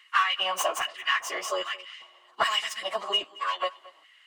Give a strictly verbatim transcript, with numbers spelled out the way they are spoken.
I am so excited to be back, seriously, like, my life has been a complete whirlwind.